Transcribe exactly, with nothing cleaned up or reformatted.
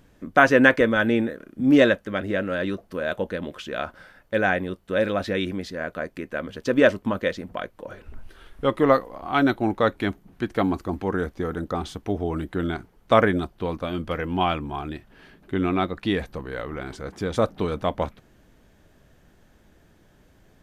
pääsee näkemään niin mielettömän hienoja juttuja ja kokemuksia, eläinjuttuja, erilaisia ihmisiä ja kaikki tämmöiset. Se vie sut makeisiin paikkoihin. Joo, kyllä aina kun kaikkien pitkän matkan purjehtijoiden kanssa puhuu, niin kyllä ne tarinat tuolta ympäri maailmaa, niin kyllä ne on aika kiehtovia yleensä. Että siellä sattuu ja tapahtuu.